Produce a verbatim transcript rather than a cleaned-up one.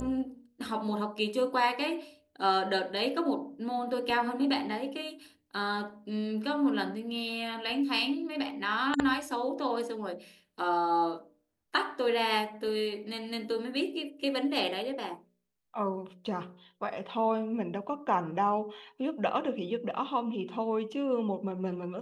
học một học kỳ trôi qua cái ờ, đợt đấy có một môn tôi cao hơn mấy bạn đấy, cái ờ, ừm, có một lần tôi nghe loáng thoáng mấy bạn đó nói xấu tôi, xong rồi ờ, tách tôi ra, tôi nên nên tôi mới biết cái cái vấn đề đấy đấy bà. Ừ, trời, vậy thôi mình đâu có cần đâu, giúp đỡ được thì giúp đỡ, không thì thôi, chứ một mình mình mình